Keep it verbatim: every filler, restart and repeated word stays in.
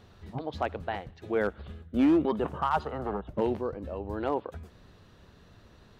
almost like a bank, to where you will deposit into this over and over and over.